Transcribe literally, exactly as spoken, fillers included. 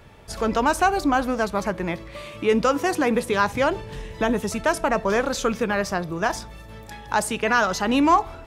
Cuanto más sabes, más dudas vas a tener. Y entonces la investigación la necesitas para poder solucionar esas dudas. Así que nada, os animo